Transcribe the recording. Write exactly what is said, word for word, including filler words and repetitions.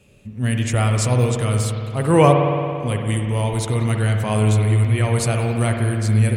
Randy Travis, all those guys. I grew up, like, we would always go to my grandfather's, and he, would, he always had old records, and he had